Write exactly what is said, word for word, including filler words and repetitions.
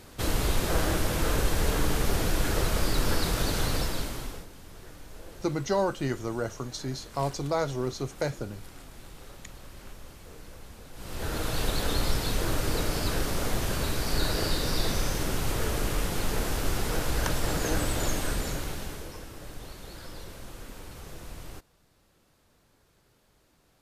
The majority of the references are to Lazarus of Bethany.